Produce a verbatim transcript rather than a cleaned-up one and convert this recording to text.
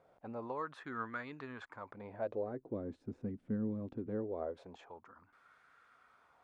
And the lords who remained in his company had likewise to say farewell to their wives and children.